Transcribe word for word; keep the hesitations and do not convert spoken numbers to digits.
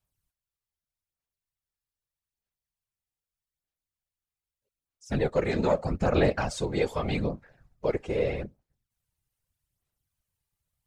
Salió corriendo a contarle a su viejo amigo porque